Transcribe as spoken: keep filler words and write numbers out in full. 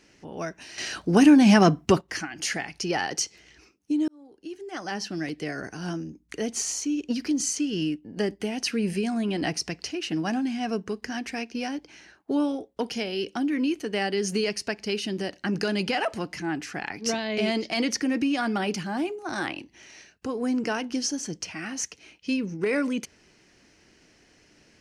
Or why don't I have a book contract yet? You know, even that last one right there, um, let's see, you can see that that's revealing an expectation. Why don't I have a book contract yet? Well, okay, underneath of that is the expectation that I'm going to get a book contract. Right. And, and it's going to be on my timeline. But when God gives us a task, he rarely